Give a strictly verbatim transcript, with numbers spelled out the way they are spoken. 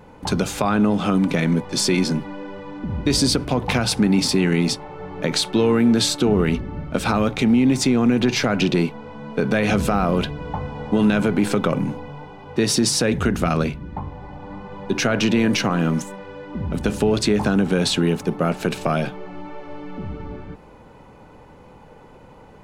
to the final home game of the season. This is a podcast mini-series exploring the story of how a community honoured a tragedy that they have vowed will never be forgotten. This is Sacred Valley, the tragedy and triumph of the fortieth anniversary of the Bradford Fire.